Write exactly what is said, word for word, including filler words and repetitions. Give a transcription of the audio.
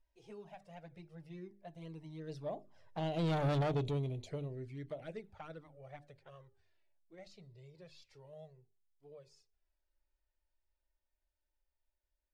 he'll have to have a big review at the end of the year as well. Uh, and, you know, I know they're doing an internal review, but I think part of it will have to come. We actually need a strong voice